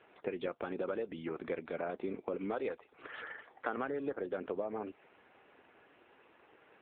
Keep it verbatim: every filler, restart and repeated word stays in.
Ministeerri Jaappaanii dabalee biyyoota gargaraatiin wal mari'ate. Kan maleellee pirezidaantii Obaamaan